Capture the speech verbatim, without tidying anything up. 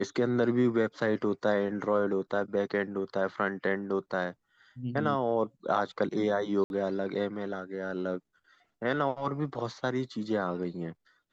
इसके अंदर भी वेबसाइट होता है, एंड्रॉयड होता है, बैक एंड होता है, फ्रंट एंड होता है है ना। और आजकल एआई हो गया अलग, एमएल आ गया अलग, है ना, और भी बहुत सारी चीजें आ गई हैं।